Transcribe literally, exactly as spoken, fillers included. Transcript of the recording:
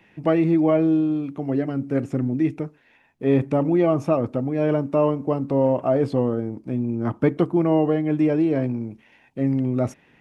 un país igual, como llaman, tercermundista, eh, está muy avanzado, está muy adelantado en cuanto a eso, en, en aspectos que uno ve en el día a día, en, en las